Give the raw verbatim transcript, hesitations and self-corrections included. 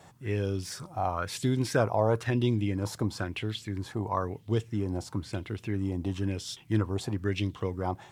is uh, students that are attending the Aniskum Center, students who are with the Aniskum Center through the Indigenous University Bridging Program,